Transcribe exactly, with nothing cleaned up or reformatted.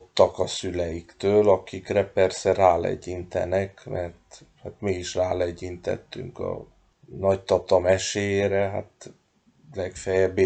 a szüleiktől, akikre persze rálegyintenek, mert hát mi is rálegyintettünk a nagytata meséjére, hát legfeljebb